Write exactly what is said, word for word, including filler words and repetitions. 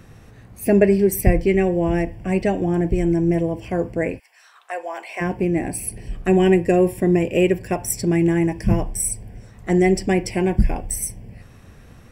Somebody who said, you know what, I don't want to be in the middle of heartbreak. I want happiness. I want to go from my Eight of Cups to my Nine of Cups, and then to my Ten of Cups.